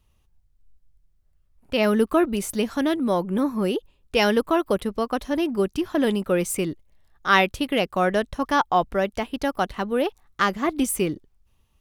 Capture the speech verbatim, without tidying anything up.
তেওঁলোকৰ বিশ্লেষণত মগ্ন হৈ তেওঁলোকৰ কথোপকথনে গতি সলনি কৰিছিল। আৰ্থিক ৰেকৰ্ডত থকা অপ্ৰত্যাশিত কথাবোৰে আঘাত দিছিল।